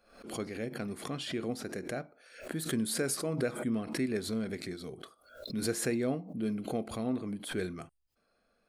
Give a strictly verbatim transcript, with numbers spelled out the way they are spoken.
progrès quand nous franchirons cette étape, puisque nous cesserons d'argumenter les uns avec les autres. Nous essayons de nous comprendre mutuellement.